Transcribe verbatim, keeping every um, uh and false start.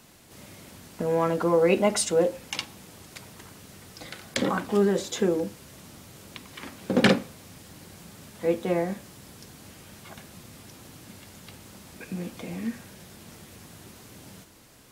and want to go right next to it. Hot glue this too. Right there. Right there.